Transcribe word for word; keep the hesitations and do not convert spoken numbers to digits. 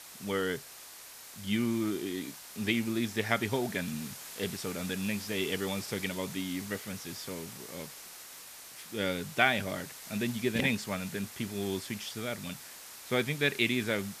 where you they released the Happy Hogan episode, and the next day everyone's talking about the references of, of uh, Die Hard, and then you get the next one, and then people will switch to that one. So I think that it is a